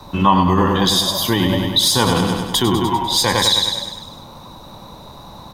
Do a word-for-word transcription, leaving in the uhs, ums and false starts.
Number is three seven two six.